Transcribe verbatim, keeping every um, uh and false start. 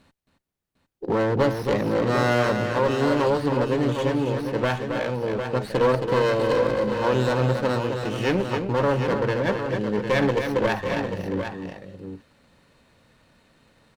وبس يعني انا بحاول ان انا اوازن ما بين الجيم والسباحه، فاهم؟ وفي نفس الوقت آه، بحاول ان انا مثلا في الجيم اتمرن تمرينات اللي تعمل السباحه يعني.